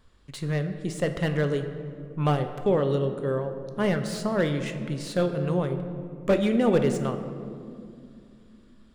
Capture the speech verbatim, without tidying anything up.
to him, he said tenderly, "My poor little girl, I am sorry you should be so annoyed, but you know it is not